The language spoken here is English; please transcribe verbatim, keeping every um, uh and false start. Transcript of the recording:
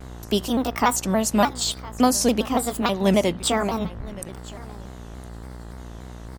speaking to customers much, mostly because of my limited German.